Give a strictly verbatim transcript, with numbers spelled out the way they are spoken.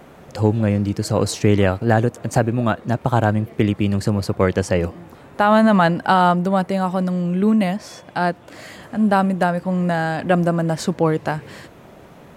home ngayon dito sa Australia. Lalo't sabi mo nga, napakaraming Pilipinong sumusuporta sa'yo. Tama naman, um, dumating ako nung Lunes at ang dami-dami kong naramdaman na suporta.